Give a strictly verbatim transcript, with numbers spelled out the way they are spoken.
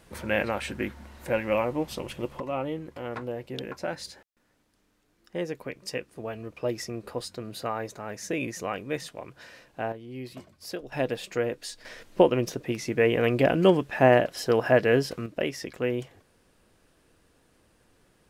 from there that should be fairly reliable, so I'm just going to put that in and uh, give it a test. Here's a quick tip for when replacing custom sized I Cs like this one. Uh, you use sill header strips, put them into the P C B and then get another pair of sill headers and basically